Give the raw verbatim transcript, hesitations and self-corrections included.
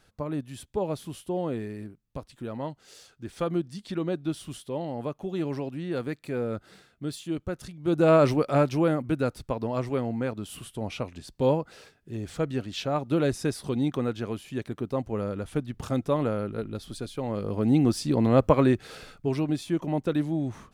parler du sport à Souston et particulièrement des fameux dix kilomètres de Souston. On va courir aujourd'hui avec euh, monsieur Patrick Bedat, adjoint, Bedat, pardon, adjoint au maire de Souston en charge des sports, et Fabien Richard de la S S Running qu'on a déjà reçu il y a quelques temps pour la, la fête du printemps, la, la, l'association euh, Running aussi. On en a parlé. Bonjour messieurs, comment allez-vous ?